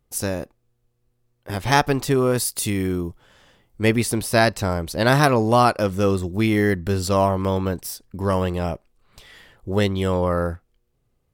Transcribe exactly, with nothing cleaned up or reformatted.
that have happened to us to maybe some sad times. And I had a lot of those weird, bizarre moments growing up when you're